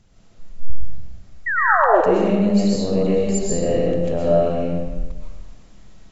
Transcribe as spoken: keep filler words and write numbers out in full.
Ты не свой рецепт дай.